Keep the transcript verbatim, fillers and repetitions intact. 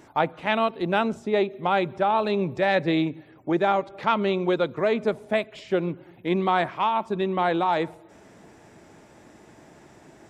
I cannot enunciate my darling Daddy without coming with a great affection in my heart and in my life